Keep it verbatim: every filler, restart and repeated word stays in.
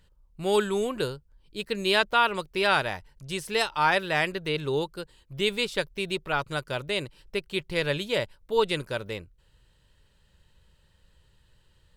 मौलूड इक नेहा धार्मक तेहार ऐ जिसलै आयरलैंड दे लोक दिव्य शक्ति दी प्रार्थना करदे न ते कट्ठे रलियै भोजन करदे न।